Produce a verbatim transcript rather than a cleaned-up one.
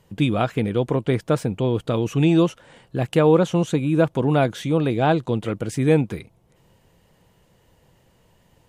generó protestas en todo Estados Unidos, las que ahora son seguidas por una acción legal contra el presidente.